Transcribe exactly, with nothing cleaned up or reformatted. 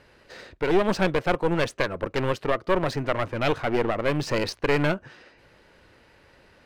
Pero hoy vamos a empezar con un estreno, porque nuestro actor más internacional, Javier Bardem, se estrena